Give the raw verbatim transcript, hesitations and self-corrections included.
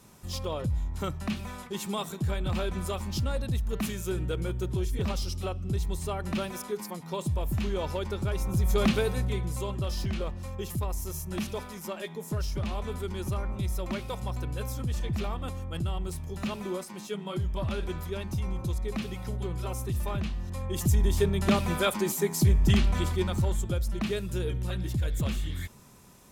Stahl. Ich mache keine halben Sachen, schneide dich präzise in der Mitte durch wie Haschischplatten. Ich muss sagen, deine Skills waren kostbar früher, heute reichen sie für ein Battle gegen Sonderschüler. Ich fass es nicht, doch dieser Echo Fresh für Arme will mir sagen, ich sei wack, doch macht im Netz für mich Reklame. Mein Name ist Programm, du hörst mich immer überall, bin wie ein Tinnitus, gib mir die Kugel und lass dich fallen. Ich zieh dich in den Garten, werf dich six feet deep, ich geh nach Haus, du bleibst Legende im Peinlichkeitsarchiv.